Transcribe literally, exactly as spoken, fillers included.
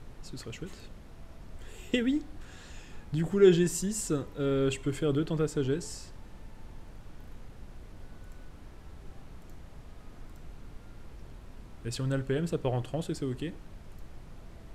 Ce serait chouette. Et oui. Du coup là j'ai six. Euh, je peux faire deux tentes à sagesse. Et si on a le P M, ça part en transe et c'est ok.